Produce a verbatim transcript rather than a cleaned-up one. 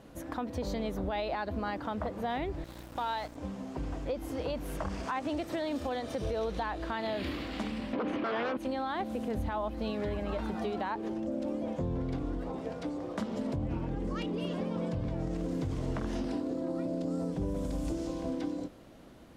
Competition is way out of my comfort zone, but it's, it's, I think it's really important to build that kind of experience in your life, because how often are you really going to get to do that?